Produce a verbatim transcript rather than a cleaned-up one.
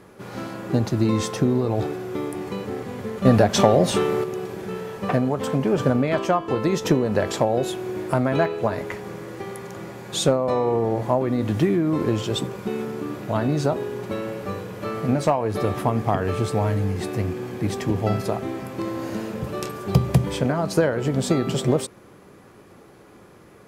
into these two little index holes. And what it's going to do is going to match up with these two index holes on my neck blank. So all we need to do is just line these up. And that's always the fun part, is just lining these thing, these two holes up. So now it's there. As you can see, it just lifts.